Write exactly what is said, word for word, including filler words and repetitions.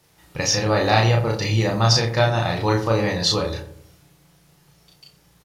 Preserva el área protegida más cercana al Golfo de Venezuela.